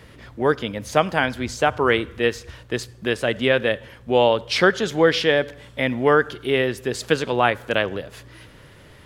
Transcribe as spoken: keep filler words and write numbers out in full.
working. And sometimes we separate this, this, this idea that, well, church is worship and work is this physical life that I live.